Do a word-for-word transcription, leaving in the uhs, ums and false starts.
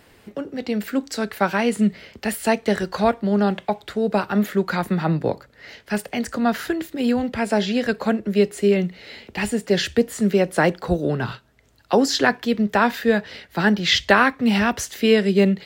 Und mit dem Flugzeug verreisen, das zeigt der Rekordmonat Oktober am Flughafen Hamburg. Fast eins Komma fünf Millionen Passagiere konnten wir zählen. Das ist der Spitzenwert seit Corona. Ausschlaggebend dafür waren die starken Herbstferien,